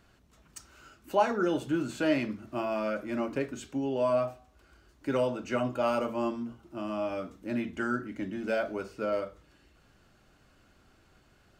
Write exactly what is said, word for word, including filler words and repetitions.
Fly reels do the same. Uh, you know, take the spool off, get all the junk out of them, uh, any dirt, you can do that with uh,